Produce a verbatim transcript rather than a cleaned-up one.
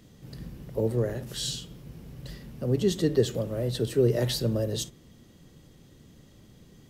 over x. And we just did this one, right? So it's really x to the minus